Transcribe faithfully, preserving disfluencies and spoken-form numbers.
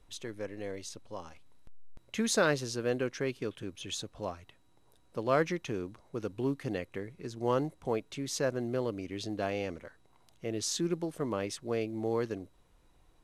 Webster Veterinary Supply. Two sizes of endotracheal tubes are supplied. The larger tube, with a blue connector, is one point two seven millimeters in diameter and is suitable for mice weighing more than